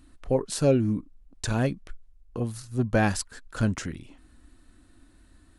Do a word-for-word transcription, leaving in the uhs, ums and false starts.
Port Salut, type of the Basque Country.